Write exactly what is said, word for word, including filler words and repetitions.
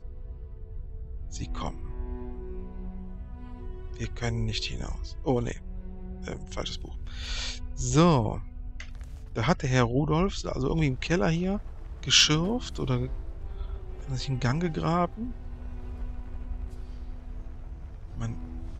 Sie kommen. Wir können nicht hinaus. Oh, nee. Äh, falsches Buch. So. Da hat der Herr Rudolf, also irgendwie im Keller hier, geschürft oder hat sich einen Gang gegraben. Man